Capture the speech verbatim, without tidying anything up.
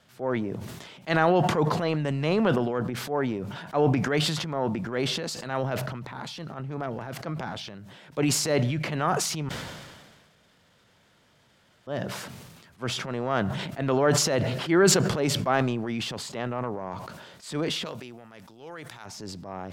for you. And I will proclaim the name of the Lord before you. I will be gracious to whom I will be gracious, and I will have compassion on whom I will have compassion. But he said, you cannot see my live. Verse twenty-one, and the Lord said, here is a place by me where you shall stand on a rock. So it shall be when my glory passes by